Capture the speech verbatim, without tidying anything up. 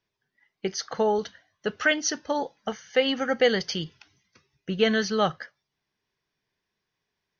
It's called the principle of favorability, beginner's luck.